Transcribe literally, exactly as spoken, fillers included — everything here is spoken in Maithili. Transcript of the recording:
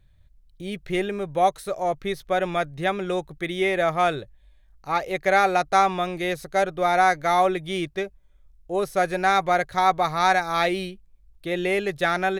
ई फिल्म बॉक्स ऑफिस पर मध्यम लोकप्रिय रहल आ एकरा लता मंगेशकर द्वारा गाओल गीत 'ओ सजना बरखा बहार आई' के लेल जानल